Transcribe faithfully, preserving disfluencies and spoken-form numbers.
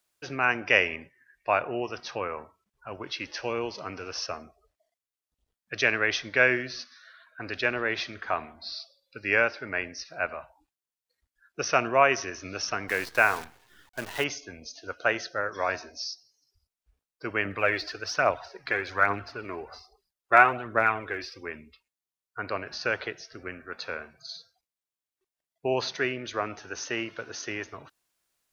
What does man gain by all the toil at which he toils under the sun? A generation goes, and a generation comes, but the earth remains forever. The sun rises and the sun goes down, and hastens to the place where it rises. The wind blows to the south, it goes round to the north. Round and round goes the wind, and on its circuits the wind returns. All streams run to the sea, but the sea is not